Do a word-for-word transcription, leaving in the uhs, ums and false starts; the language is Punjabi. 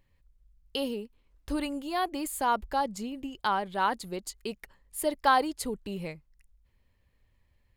ਇਹ ਥੁਰਿੰਗੀਆ ਦੇ ਸਾਬਕਾ ਜੀ ਡੀ ਆਰ ਰਾਜ ਵਿੱਚ ਇੱਕ ਸਰਕਾਰੀ ਛੋਟੀ ਹੈ।